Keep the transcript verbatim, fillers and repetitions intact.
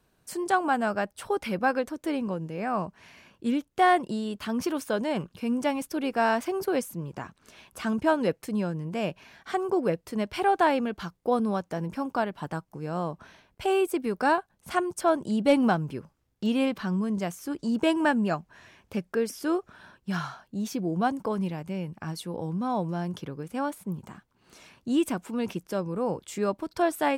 순정 만화가 초대박을 터뜨린 건데요. 일단 이 당시로서는 굉장히 스토리가 생소했습니다. 장편 웹툰이었는데 한국 웹툰의 패러다임을 바꿔놓았다는 평가를 받았고요. 페이지 뷰가 삼천이백만 뷰, 일일 방문자 수 이백만 명, 댓글 수 야, 이십오만 건이라는 아주 어마어마한 기록을 세웠습니다. 이 작품을 기점으로 주요 포털 사이트